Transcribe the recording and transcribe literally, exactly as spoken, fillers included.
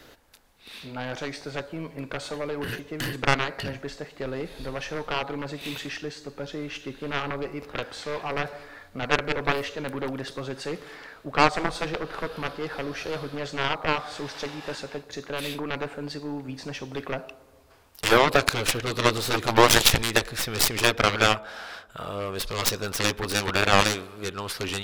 Na jaře jste zatím inkasovali určitě víc branek, než byste chtěli. Do vašeho kádru mezi tím přišli stopeři Štětina a nově i Prepso, ale na derby oba ještě nebudou k dispozici. Ukázalo se, že odchod Matěje Chaluše je hodně znát a soustředíte se teď při tréninku na defenzivu víc než obvykle? Jo, tak všechno tohle, co se bylo řečený, tak si myslím, že je pravda. My jsme vlastně ten celý podzim odehráli v jednom složení